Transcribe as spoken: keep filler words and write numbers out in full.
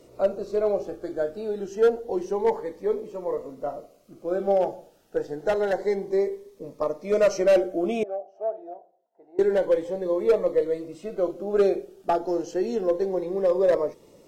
Antes éramos expectativa, ilusión, hoy somos gestión y somos resultados. Y podemos presentarle a la gente un partido nacional unido, sólido, que lidera una coalición de gobierno que el veintisiete de octubre va a conseguir, no tengo ninguna duda, la mayoría.